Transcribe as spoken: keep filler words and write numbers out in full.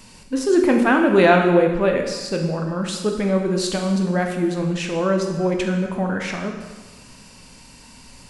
"This is a confoundedly out-of-the-way place," said Mortimer, slipping over the stones and refuse on the shore as the boy turned the corner sharp.